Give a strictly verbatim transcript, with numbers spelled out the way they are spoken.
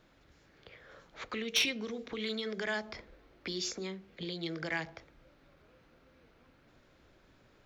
включи группу ленинград песня ленинград